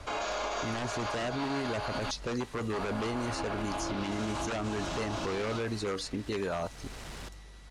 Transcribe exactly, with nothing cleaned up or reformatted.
In altri termini, la capacità di produrre beni e servizi minimizzando il tempo e o le risorse impiegati.